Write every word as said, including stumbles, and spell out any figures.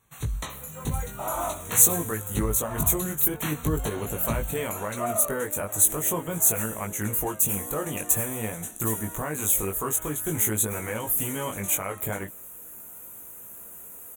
Celebrate the U S Army's two hundred fiftieth birthday with a five K on Rhino Nuts Barracks at the Special Events Center on June fourteenth, starting at ten A M There will be prizes for the first place finishers in the male, female, and child category.